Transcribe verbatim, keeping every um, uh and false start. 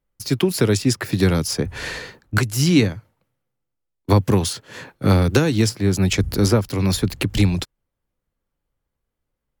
Конституции Российской Федерации. Где вопрос? Да, если, значит, завтра у нас все-таки примут